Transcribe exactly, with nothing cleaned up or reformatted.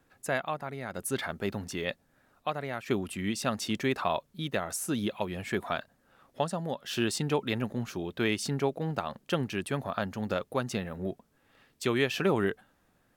在澳大利亚的资产被冻结，澳大利亚税务局向其追讨 一点四亿澳元税款。黄孝墨是新州廉政公署对新州工党政治捐款案中的关键人物。九月十六日，